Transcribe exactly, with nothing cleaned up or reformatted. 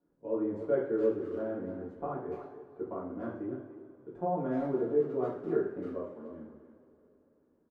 While the inspector looked around in his pockets to find them empty, the tall man with a big black beard came up from him.